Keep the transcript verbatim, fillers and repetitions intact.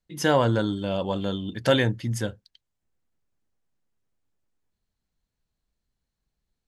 بيتزا ولا ال ولا الايطاليان بيتزا؟